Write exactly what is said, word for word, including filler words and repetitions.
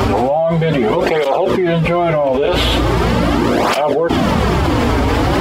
a long video. Okay, I hope you enjoyed all this. I've worked